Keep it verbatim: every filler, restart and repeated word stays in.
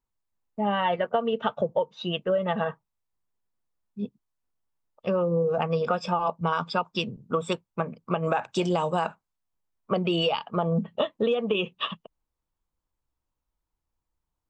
ใช่แล้วก็มีผักขมอบชีสด้วยนะคะเอออันนี้ก็ชอบมากชอบกินรู้สึกมันมันแบบกินแล้วแบบมันดีอ่ะมันเลี่ยนดี